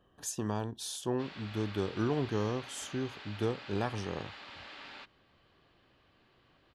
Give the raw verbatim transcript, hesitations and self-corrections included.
maximales sont de de longueur sur de largeur.